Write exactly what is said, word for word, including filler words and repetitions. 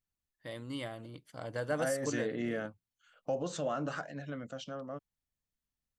فاهمني يعني، فده ده بس عايز كل ايه ال... يعني؟ هو بص، هو عنده حق ان احنا ما ينفعش نعمل معاه